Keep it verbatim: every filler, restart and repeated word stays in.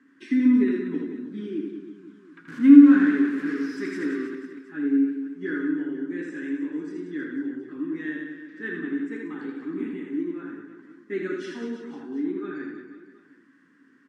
圈嘅毛衣，應該係係色嘅，係羊毛嘅成個好似羊毛咁嘅，即係唔係織埋咁嘅嘢，應該係比較粗獷嘅，應該係。